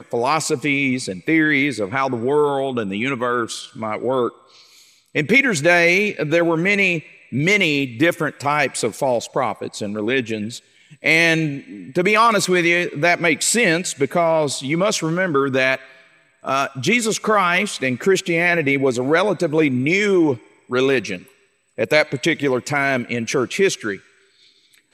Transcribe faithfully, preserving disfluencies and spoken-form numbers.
philosophies and theories of how the world and the universe might work. In Peter's day, there were many, many different types of false prophets and religions. And to be honest with you, that makes sense because you must remember that uh, Jesus Christ and Christianity was a relatively new religion at that particular time in church history.